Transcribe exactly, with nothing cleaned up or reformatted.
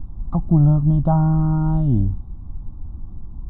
ก็กูเลิกไม่ได้